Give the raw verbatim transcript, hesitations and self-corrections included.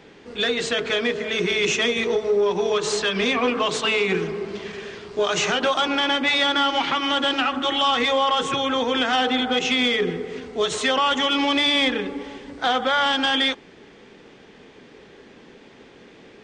ليس كمثله شيء وهو السميع البصير. وأشهد أن نبينا محمدًا عبد الله ورسوله الهادي البشير والسراج المنير أبان ل